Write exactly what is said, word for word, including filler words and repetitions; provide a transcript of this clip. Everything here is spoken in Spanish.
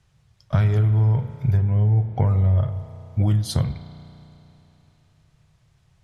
Hay algo de nuevo con la Wilson.